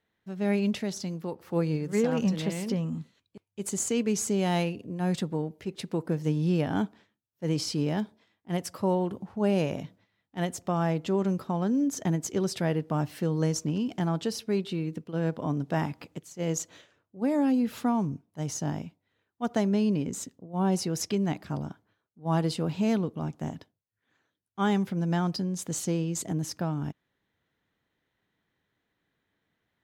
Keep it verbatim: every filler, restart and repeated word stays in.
A very interesting book for you this really afternoon. Interesting. It's a C B C A notable picture book of the year for this year, and it's called Where, and it's by Jordan Collins and it's illustrated by Phil Lesney, and I'll just read you the blurb on the back. It says, "Where are you from?" they say. What they mean is, why is your skin that colour? Why does your hair look like that? I am from the mountains, the seas and the sky.